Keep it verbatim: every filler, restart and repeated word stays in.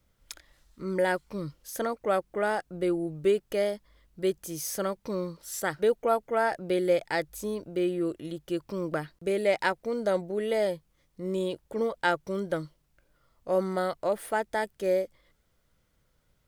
Mlaku srankula-kula be wubeke beti sranku sa. Be kula-kula bele atin beyo like kungba. Bele akundan bule ni krun akundan. Oma ofata ke